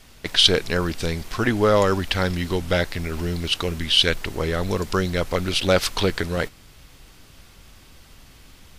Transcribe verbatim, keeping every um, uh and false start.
set and everything pretty well. Every time you go back into the room, it's going to be set the way I'm going to bring up. I'm just left clicking right